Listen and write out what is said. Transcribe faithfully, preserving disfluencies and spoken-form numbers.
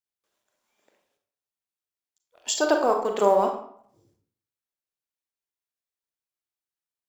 Что такое Кудрово?